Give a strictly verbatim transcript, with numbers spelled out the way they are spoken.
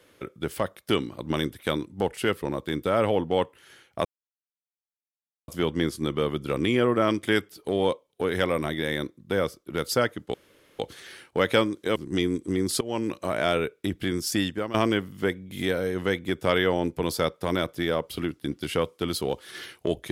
det faktum att man inte kan bortse från att det inte är hållbart, att, att vi åtminstone behöver dra ner ordentligt och, och hela den här grejen, det är jag rätt säker på. Och jag kan, min, min son är i princip, ja, men han är veg, vegetarian på något sätt, han äter absolut inte kött eller så, och